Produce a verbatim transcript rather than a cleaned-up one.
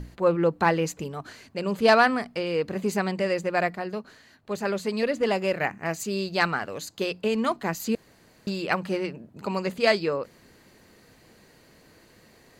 pueblo palestino. Denunciaban eh, precisamente desde Baracaldo pues a los señores de la guerra, así llamados, que en ocasiones, y aunque, como decía yo,